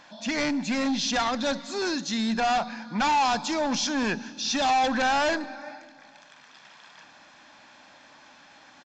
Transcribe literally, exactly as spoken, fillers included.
天天想着自己的，那就是小人。